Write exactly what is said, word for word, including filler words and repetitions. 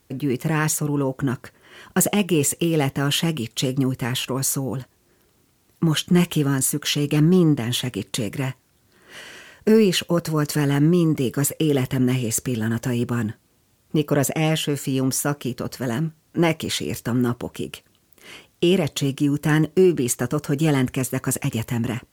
gyűjt rászorulóknak, az egész élete a segítségnyújtásról szól. Most neki van szüksége minden segítségre. Ő is ott volt velem mindig az életem nehéz pillanataiban. Mikor az első fiúm szakított velem, neki sírtam napokig. Érettségi után ő bíztatott, hogy jelentkezzek az egyetemre.